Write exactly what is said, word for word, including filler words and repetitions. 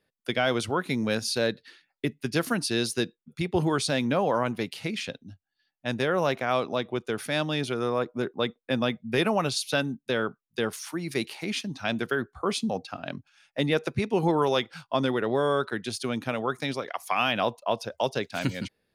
the guy I was working with said, it, the difference is that people who are saying no are on vacation and they're like out like with their families or they're like, they're like, and like, they don't want to spend their, their free vacation time, their very personal time. And yet the people who are like on their way to work or just doing kind of work things like, oh, fine, I'll, I'll, t- I'll take time.